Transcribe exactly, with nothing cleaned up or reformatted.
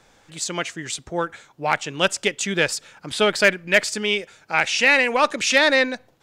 Thank you so much for your support watching. Let's get to this. I'm so excited. Next to me, uh, Shannon. Welcome, Shannon.